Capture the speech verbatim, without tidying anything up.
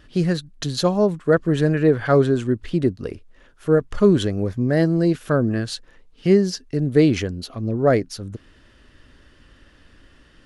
He has dissolved representative houses repeatedly for opposing with manly firmness his invasions on the rights of the